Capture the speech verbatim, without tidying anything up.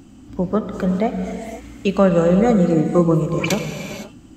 부분? 근데 이걸 열면 이게 윗부분이 되죠?